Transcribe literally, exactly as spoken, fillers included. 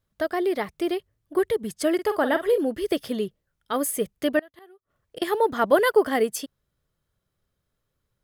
ଗତକାଲି ରାତିରେ ଗୋଟେ ବିଚଳିତ କଲା ଭଳି ମୁଭି ଦେଖିଲି, ଆଉ ସେତେବେଳଠାରୁ ଏହା ମୋ ଭାବନାକୁ ଘାରିଛି।